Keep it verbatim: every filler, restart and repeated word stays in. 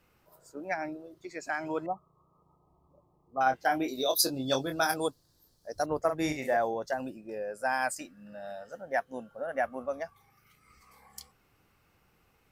xuống nhà chiếc xe sang luôn nhá. Và trang bị thì option thì nhiều biên mã luôn. Đấy, tắp lô tắp đi thì đều trang bị da xịn rất là đẹp luôn, có rất là đẹp luôn vâng nhá.